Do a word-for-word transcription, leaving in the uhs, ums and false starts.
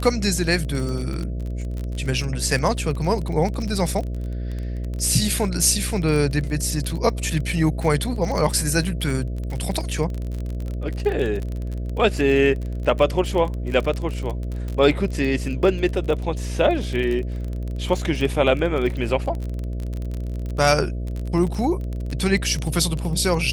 comme des élèves de, j'imagine de C M un, tu vois, comment, comment, comme des enfants. S'ils font, de, s'ils font de, des bêtises et tout, hop, tu les punis au coin et tout, vraiment, alors que c'est des adultes euh, qui ont trente ans, tu vois. Ok. Ouais, c'est... T'as pas trop le choix, il a pas trop le choix. Bon, écoute, c'est, c'est une bonne méthode d'apprentissage et je pense que je vais faire la même avec mes enfants. Bah, pour le coup, étonné que je suis professeur de professeur,